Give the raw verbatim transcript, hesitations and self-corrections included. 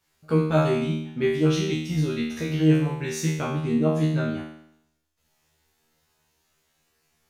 comme par Ellie, mais Virgile est isolé, très grièvement blessé parmi les Nord-Vietnamiens.